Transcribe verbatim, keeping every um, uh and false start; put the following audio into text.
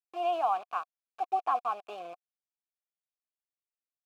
ไม่ได้ย้อนค่ะก็พูดตามความจริง